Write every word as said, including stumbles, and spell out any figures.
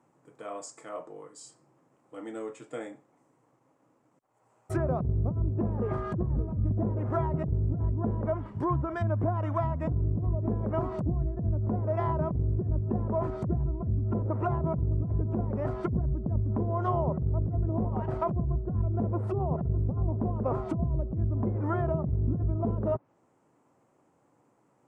the Dallas Cowboys. Let me know what you think. Sit up, I'm daddy, like a daddy bragging, rag rag 'em, bruise 'em in a paddy wagon, full of magnum, pointed in a batted at 'em, then I stab 'em, grab 'em like you start to blabber, like a dragon, the breakfast Jeff is going on, I'm coming hard, I'm one with God I'm never saw, I'm a father, to all the kids I'm getting rid of, living larger.